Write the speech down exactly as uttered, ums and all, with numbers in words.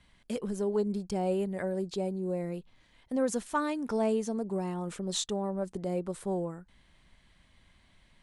It was a windy day in early January, and there was a fine glaze on the ground from the storm of the day before.